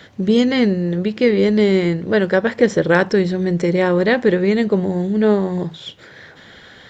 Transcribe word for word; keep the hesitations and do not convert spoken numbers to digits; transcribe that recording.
Vienen, vi que vienen, bueno, capaz que hace rato y yo me enteré ahora, pero vienen como unos,